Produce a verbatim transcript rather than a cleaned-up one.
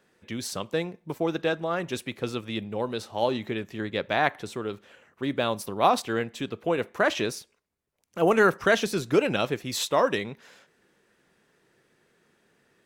do something before the deadline just because of the enormous haul you could in theory get back to sort of rebalance the roster. And to the point of Precious, I wonder if Precious is good enough if he's starting